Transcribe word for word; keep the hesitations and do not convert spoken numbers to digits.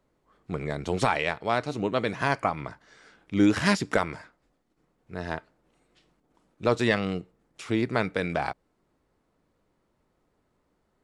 เหมือนกันสงสัยอะว่าถ้าสมมติมันเป็นห้ากรัมอะหรือห้าสิบกรัมอะนะฮะเราจะยัง treat มันเป็นแบบ